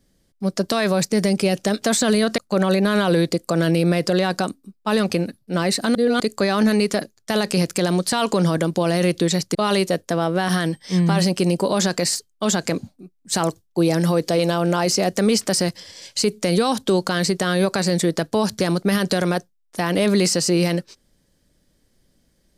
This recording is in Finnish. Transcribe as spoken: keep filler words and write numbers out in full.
Mutta toivoisi tietenkin, että tuossa oli joten, kun olin analyytikkona, niin meitä oli aika paljonkin naisanalyytikkoja. Onhan niitä tälläkin hetkellä, mutta salkunhoidon puolella erityisesti valitettavan vähän. Mm. Varsinkin niin kuin osake, osakesalkkujen hoitajina on naisia. Että mistä se sitten johtuukaan, sitä on jokaisen syytä pohtia. Mutta mehän törmätään Evlissä siihen